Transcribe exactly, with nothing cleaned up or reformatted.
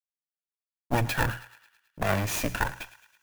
Winter, My Secret.